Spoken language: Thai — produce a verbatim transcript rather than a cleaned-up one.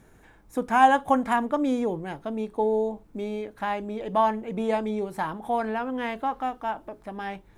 สุดท้ายแล้วคนทำก็มีอยู่เนี่ยก็มีกูมีใครมีไอ้บอลไอ้เบียร์มีอยู่สามคนแล้วยังไงก็ก็ก็ทำไม